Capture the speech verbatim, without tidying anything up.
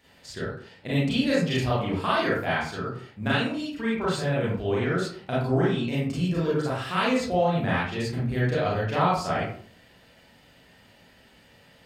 And Indeed doesn't just help you hire faster. ninety-three percent of employers agree Indeed delivers the highest quality matches compared to other job sites.